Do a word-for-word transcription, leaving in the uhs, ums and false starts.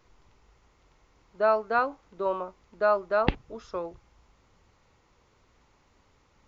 дал дал дома дал дал ушел